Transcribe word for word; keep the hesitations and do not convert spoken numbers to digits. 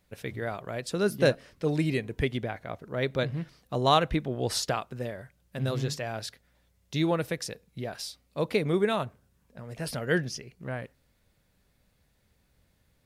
to figure out, right? So that's yeah. the the lead in to piggyback off it, right? But mm-hmm. a lot of people will stop there and they'll mm-hmm. just ask, do you want to fix it? Yes. Okay, moving on. I'm like, that's not urgency. Right.